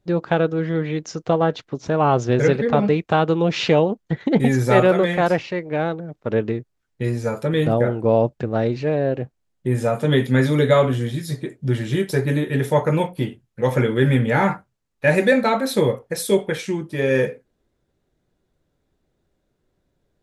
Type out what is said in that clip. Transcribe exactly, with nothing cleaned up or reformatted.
E o cara do jiu-jitsu tá lá, tipo, sei lá, às vezes ele tá Tranquilão. deitado no chão esperando o cara Exatamente. chegar, né? Pra ele Exatamente, dar um cara. golpe lá e já era. Exatamente. Mas o legal do jiu-jitsu, é que- do jiu-jitsu é que ele, ele foca no quê? Igual eu falei, o M M A é arrebentar a pessoa. É soco, é chute, é